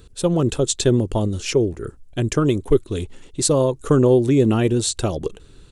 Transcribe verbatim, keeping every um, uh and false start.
Someone touched him upon the shoulder, and turning quickly, he saw Colonel Leonidas Talbot.